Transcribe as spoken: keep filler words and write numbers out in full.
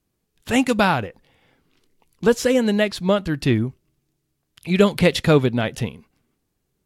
Think about it. Let's say in the next month or two, you don't catch covid nineteen.